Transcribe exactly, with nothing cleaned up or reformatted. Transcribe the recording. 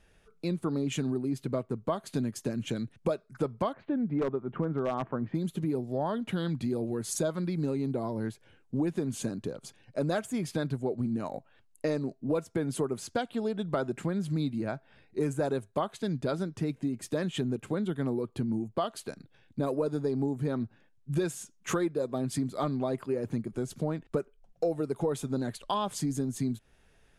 information released about the Buxton extension, but the Buxton deal that the Twins are offering seems to be a long-term deal worth seventy million dollars with incentives. And that's the extent of what we know. And what's been sort of speculated by the Twins media is that if Buxton doesn't take the extension, the Twins are going to look to move Buxton. Now, whether they move him this trade deadline seems unlikely, I think, at this point, but over the course of the next offseason seems